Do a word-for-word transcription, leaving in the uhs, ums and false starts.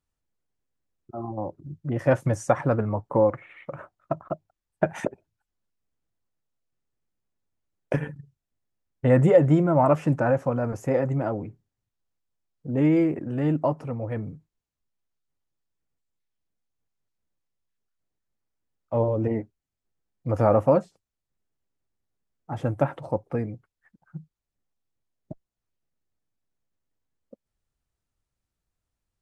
اه، بيخاف من السحلب المكار. هي دي قديمة، معرفش انت عارفها ولا لا، بس هي قديمة قوي. ليه ليه القطر مهم؟ اه، ليه؟ ما تعرفهاش؟ عشان تحته خطين.